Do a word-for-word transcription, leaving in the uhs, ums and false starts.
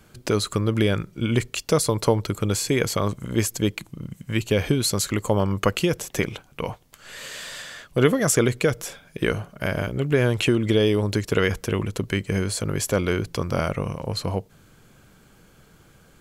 Och så kunde det bli en lykta som tomten kunde se, så han visste vilka hus han skulle komma med paket till då. Och det var ganska lyckat ju. Eh, det blev en kul grej och hon tyckte det var jätteroligt att bygga husen och vi ställde ut dem där och, och så hopp.